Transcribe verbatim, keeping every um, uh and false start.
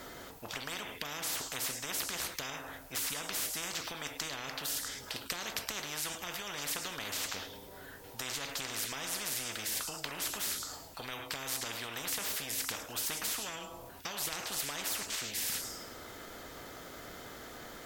O primeiro passo é se despertar e se abster de cometer atos que caracterizam a violência doméstica, desde aqueles mais visíveis ou bruscos, como é o caso da violência física ou sexual, aos atos mais sutis.